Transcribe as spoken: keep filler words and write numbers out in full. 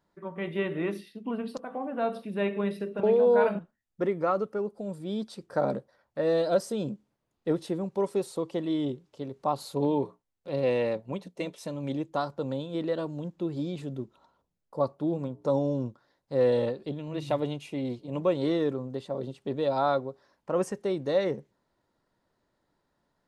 qualquer dia desses. Inclusive, você está convidado, se quiser ir conhecer também, que é um Pô, cara. obrigado pelo convite, cara. É, assim, eu tive um professor que ele, que ele passou é, muito tempo sendo militar também, e ele era muito rígido com a turma, então é, ele não deixava a Uhum. gente ir no banheiro, não deixava a gente beber água. Para você ter ideia,